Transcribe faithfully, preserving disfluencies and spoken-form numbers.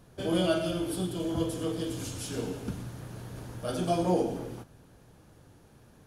고용 안전을 우선적으로 주력해 주십시오. 마지막으로